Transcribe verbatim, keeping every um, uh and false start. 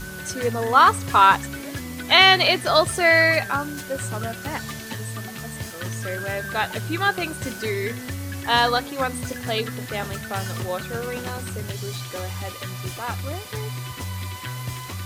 to the last part, and it's also um, the summer fair, the summer festival. So we've got a few more things to do. Uh, Lucky wants to play with the Family Fun Water Arena, so maybe we should go ahead and do that with